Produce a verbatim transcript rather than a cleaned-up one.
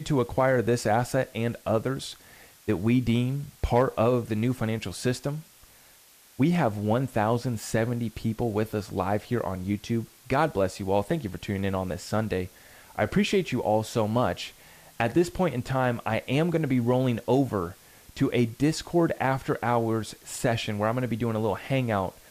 to acquire this asset and others that we deem part of the new financial system. We have one thousand seventy people with us live here on YouTube. God bless you all. Thank you for tuning in on this Sunday. I appreciate you all so much. At this point in time, I am going to be rolling over to a Discord after hours session where I'm going to be doing a little hangout